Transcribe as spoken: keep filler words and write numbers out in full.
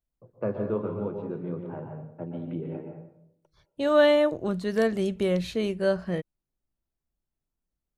但是都很默契的没有谈谈离别。因为我觉得离别是一个很